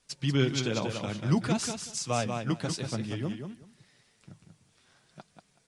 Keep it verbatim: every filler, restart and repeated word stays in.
Bibelstelle aufschlagen. Lukas zwei, Lukas Evangelium.